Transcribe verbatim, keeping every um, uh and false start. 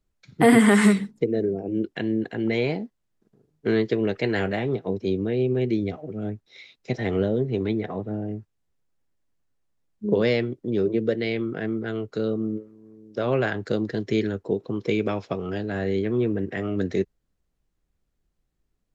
cho nên là anh anh anh né. Nói chung là cái nào đáng nhậu thì mới mới đi nhậu thôi, cái thằng lớn thì mới nhậu thôi. Của em ví dụ như bên em em ăn cơm đó là ăn cơm canteen là của công ty bao phần hay là giống như mình ăn mình tự